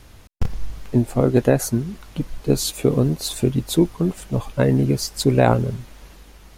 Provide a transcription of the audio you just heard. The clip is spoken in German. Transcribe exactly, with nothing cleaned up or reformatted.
Infolgedessen gibt es für uns für die Zukunft noch einiges zu lernen.